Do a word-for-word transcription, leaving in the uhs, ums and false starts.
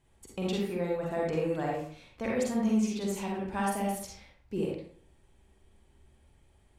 interfering with our daily life. There are some things you just haven't processed, be it